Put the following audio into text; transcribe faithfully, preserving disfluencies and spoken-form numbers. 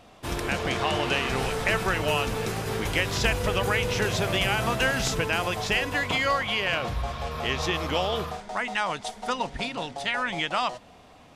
Happy holiday to everyone. We get set for the Rangers and the Islanders, but Alexander Georgiev is in goal. Right now it's Filipino tearing it up.